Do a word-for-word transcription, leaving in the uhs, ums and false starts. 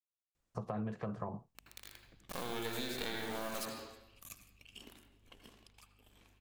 بتاع الميديكال دراما. اه لذيذ، ايه هو مثلا؟